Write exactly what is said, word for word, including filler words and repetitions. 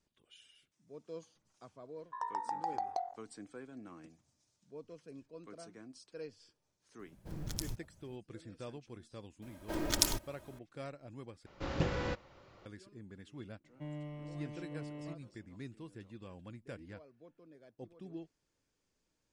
Dos. Votos a favor, nueve. Votes in favor, nine. Votos en contra, tres. Three. El texto presentado por Estados Unidos para convocar a nuevas elecciones en Venezuela y entregas sin impedimentos de ayuda humanitaria obtuvo